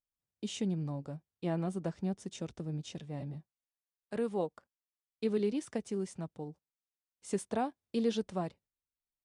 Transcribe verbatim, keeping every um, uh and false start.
Еще немного, и она задохнется чертовыми червями. Рывок. И Валерий скатилась на пол. Сестра или же тварь?